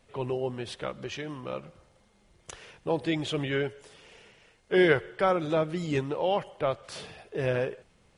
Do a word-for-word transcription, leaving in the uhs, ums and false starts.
ekonomiska bekymmer. Någonting som ju ökar lavinartat eh,